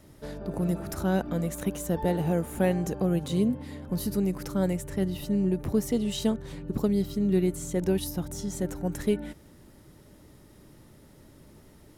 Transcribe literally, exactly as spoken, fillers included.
Donc on écoutera un extrait qui s'appelle Her Friend Origin. Ensuite on écoutera un extrait du film Le Procès du chien, le premier film de Laetitia Doche sorti cette rentrée.